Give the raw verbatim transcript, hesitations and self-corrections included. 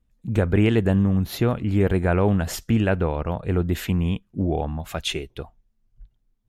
Gabriele D'Annunzio gli regalò una spilla d'oro e lo definì uomo faceto.